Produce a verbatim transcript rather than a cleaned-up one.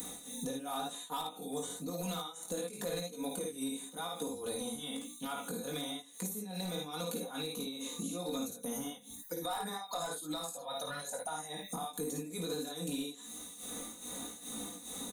दिन रात आपको दोगुना तरक्की करने के मौके भी प्राप्त हो रहे हैं। आपके घर में किसी नए मेहमानों के आने के योग बन सकते हैं। परिवार में आपका हर्षोल्लास का वातावरण रह सकता है। आपकी जिंदगी बदल जाएंगी।